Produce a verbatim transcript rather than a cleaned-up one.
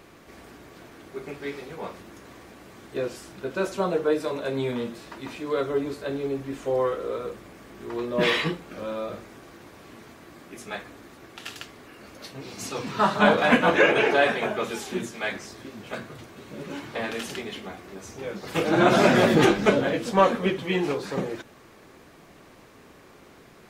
we can create a new one. Yes, the test runner based on NUnit. If you ever used NUnit before, uh, you will know. Uh, it's Mac. So I, I'm not going to typing because it's, it's Mac. And it's Finnish Mac, yes. Yes. It's Mac with Windows on it.